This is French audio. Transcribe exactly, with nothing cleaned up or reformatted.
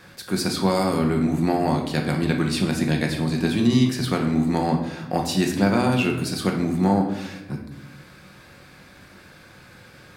Que ce soit le mouvement qui a permis l'abolition de la ségrégation aux États-Unis, que ce soit le mouvement anti-esclavage, que ce soit le mouvement